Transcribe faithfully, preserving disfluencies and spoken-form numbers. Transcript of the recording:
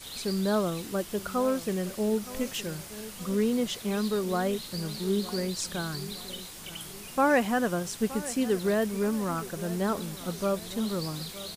are mellow, like the colors in an old picture, greenish amber light and a blue-gray sky. Far ahead of us, we could see the red rim rock of a mountain above timberline.